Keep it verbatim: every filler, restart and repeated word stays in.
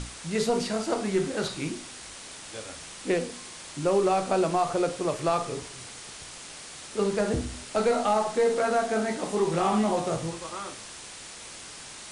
जिस वक्त शाह साहब ने ये बहस की कि लौला का लमा खलक़तुल अफ़लाक, तो कहते अगर आपके पैदा करने का प्रोग्राम ना होता तो